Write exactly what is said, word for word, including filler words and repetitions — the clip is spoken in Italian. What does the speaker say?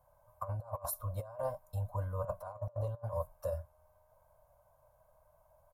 Andava a studiare in quell'ora tarda della notte.